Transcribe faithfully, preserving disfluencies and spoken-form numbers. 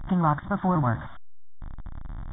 Locks before work.